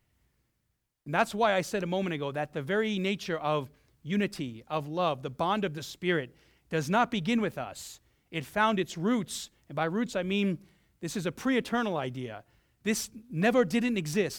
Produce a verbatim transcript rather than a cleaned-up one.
And that's why I said a moment ago that the very nature of unity, of love, the bond of the Spirit, does not begin with us. It found its roots, and by roots I mean this is a pre-eternal idea. This never didn't exist.